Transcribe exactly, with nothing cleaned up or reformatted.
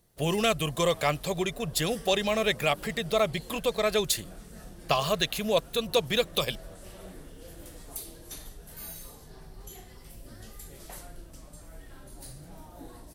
ପୁରୁଣା ଦୁର୍ଗର କାନ୍ଥଗୁଡ଼ିକୁ ଯେଉଁ ପରିମାଣରେ ଗ୍ରାଫିଟି ଦ୍ୱାରା ବିକୃତ କରାଯାଉଛି, ତାହା ଦେଖି ମୁଁ ଅତ୍ୟନ୍ତ ବିରକ୍ତ ହେଲି।